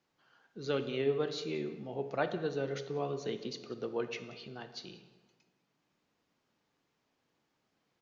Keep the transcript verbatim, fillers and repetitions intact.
За однією версією, мого прадіда заарештували за якісь продовольчі махінації